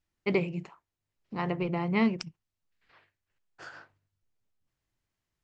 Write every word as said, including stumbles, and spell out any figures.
Ya deh gitu. Nggak ada bedanya gitu.